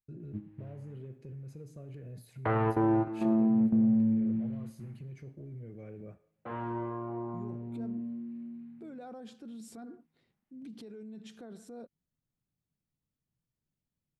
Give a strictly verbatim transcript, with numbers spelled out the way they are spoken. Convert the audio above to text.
Bazı raplerin mesela sadece enstrümantal şeylerini falan dinliyorum ama sizinkine çok uymuyor galiba. Yok ya, böyle araştırırsan bir kere önüne çıkarsa